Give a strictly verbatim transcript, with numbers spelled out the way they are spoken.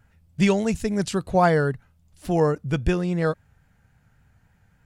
The only thing that's required for the billionaire